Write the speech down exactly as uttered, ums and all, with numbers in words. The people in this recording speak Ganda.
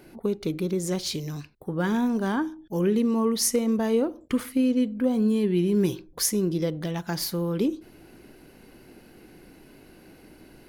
kwetegereza kino kubanga olulimi olusembayo tufiiriddwa nnyo ebirime kusingira ddala kasooli.